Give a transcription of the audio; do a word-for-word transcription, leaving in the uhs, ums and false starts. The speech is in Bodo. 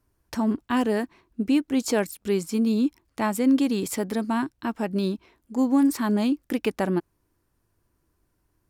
थ'म आरो बिब रिचार्ड्स ब्रैजिनि दाजेनगिरि सोद्रोमा आफादनि गुबुन सानै क्रिकेटारमोन।